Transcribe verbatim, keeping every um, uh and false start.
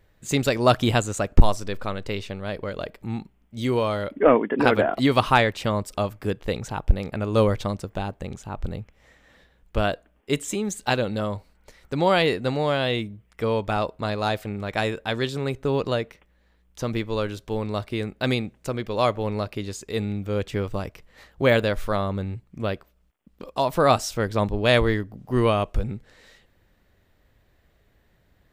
It seems like lucky has this like positive connotation, right? Where like m- you are oh, no have a, you have a higher chance of good things happening and a lower chance of bad things happening. But it seems, I don't know. The more I the more I go about my life, and like I, I originally thought like some people are just born lucky, and I mean some people are born lucky just in virtue of like where they're from, and like for us, for example, where we grew up, and